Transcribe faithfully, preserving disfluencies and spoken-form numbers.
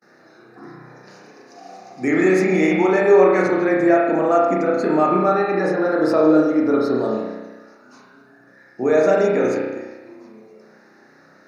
दिग्विजय सिंह यही बोलेंगे और क्या सोच रही थी आप? कमलनाथ की तरफ से माफी मांगेंगे जैसे मैंने विशाल लाल जी की तरफ से मांगी? वो ऐसा नहीं कर सकते।